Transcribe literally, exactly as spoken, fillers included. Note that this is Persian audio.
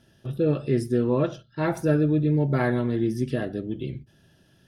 تا ازدواج حرف زده بودیم و برنامه ریزی کرده بودیم.